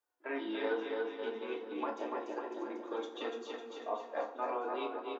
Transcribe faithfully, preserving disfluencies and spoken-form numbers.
Yes, indeed, much and much questions of ethnology